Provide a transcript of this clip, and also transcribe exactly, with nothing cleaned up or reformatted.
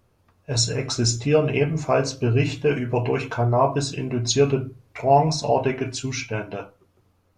Es existieren ebenfalls Berichte über durch Cannabis induzierte tranceartige Zustände.